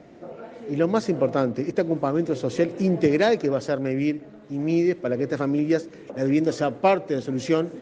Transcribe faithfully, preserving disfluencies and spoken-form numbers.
Y lo más importante, este acompañamiento social integral que va a hacer MEVIR y MIDES para que estas familias, la vivienda sea parte de la solución